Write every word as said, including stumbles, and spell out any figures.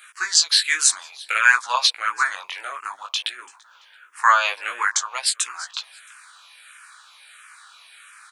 Please excuse me, but I have lost my way and do not know what to do, for I have nowhere to rest tonight.